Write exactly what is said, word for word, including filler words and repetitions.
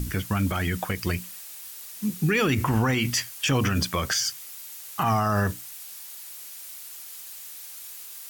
just run by you quickly. Really great children's books are